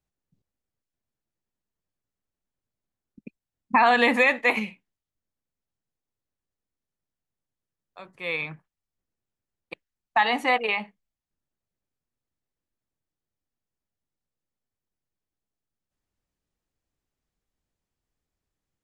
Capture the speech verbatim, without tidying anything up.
Adolescente. Ok. ¿Sale en serie?